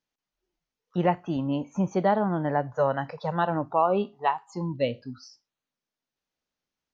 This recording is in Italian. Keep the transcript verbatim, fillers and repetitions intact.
I Latini si insediarono nella zona che chiamarono poi Latium Vetus.